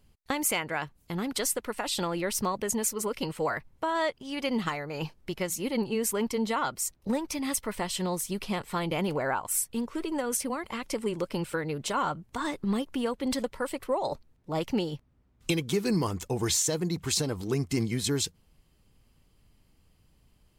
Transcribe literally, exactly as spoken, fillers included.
I'm Sandra, and I'm just the professional your small business was looking for. But you didn't hire me because you didn't use LinkedIn Jobs. LinkedIn has professionals you can't find anywhere else, including those who aren't actively looking for a new job, but might be open to the perfect role, like me. In a given month, over seventy percent of LinkedIn users